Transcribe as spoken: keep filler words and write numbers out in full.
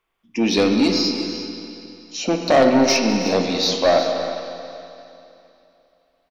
Dduzan-is s uṭaluc n ddheb yeṣfan.